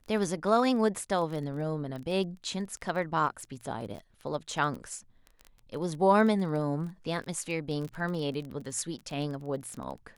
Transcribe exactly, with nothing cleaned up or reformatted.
There was a glowing wood stove in the room and a big chintz-covered box beside it, full of chunks. It was warm in the room, the atmosphere being permeated with the sweet tang of wood smoke.